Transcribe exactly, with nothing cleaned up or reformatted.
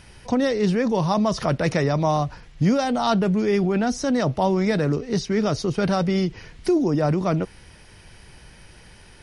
ခုနှစ်ရက်အစ္စရေးကိုဟာမတ်စ်ကတိုက်ခိုက်ရာမှာ ယူ အန် အာ ဒဘလျူ အေ ဝန်ထမ်း ၁၂ ယောက်ပါဝင်ခဲ့တယ်လို့အစ္စရေးကစွပ်စွဲထားပြီးသူ့ကိုရာထူးက